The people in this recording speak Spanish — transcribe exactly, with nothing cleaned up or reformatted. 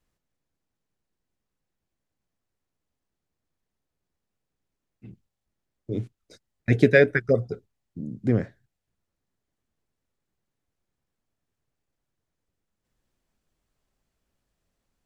Sí. Es que te, te corto. Dime.